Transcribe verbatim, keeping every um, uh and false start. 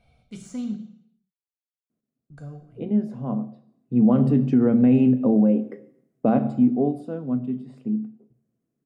the same going. In his heart, he wanted to remain awake, but he also wanted to sleep.